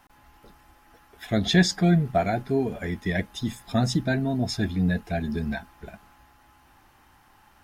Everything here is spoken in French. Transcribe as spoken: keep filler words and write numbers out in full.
Francesco Imparato a été actif principalement dans sa ville natale de Naples.